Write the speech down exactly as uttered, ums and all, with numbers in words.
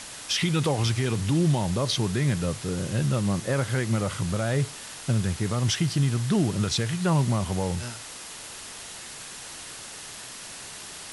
Schiet er toch eens een keer op doel, man. Dat soort dingen. Dat, uh, hè, dan, dan erger ik me dat gebrei. En dan denk ik, waarom schiet je niet op doel? En dat zeg ik dan ook maar gewoon. Ja.